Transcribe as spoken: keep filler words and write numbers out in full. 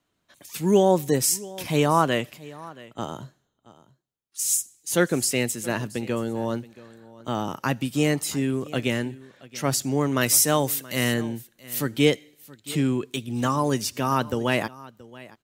through all this chaotic uh, circumstances that have been going on, uh, I began to, again, trust more in myself and forget to acknowledge God the way I